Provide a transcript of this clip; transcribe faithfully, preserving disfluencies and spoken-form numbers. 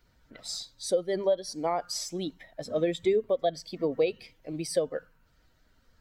Yes. So then let us not sleep as others do, but let us keep awake and be sober.